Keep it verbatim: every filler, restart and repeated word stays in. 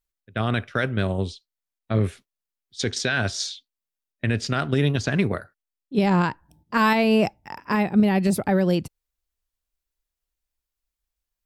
hedonic treadmills of success, and it's not leading us anywhere. Yeah. I, I, I mean, I just, I relate to